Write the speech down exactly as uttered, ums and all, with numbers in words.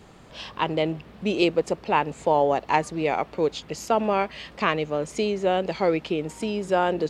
and then be able to plan forward as we are approaching the summer, carnival season, the hurricane season, the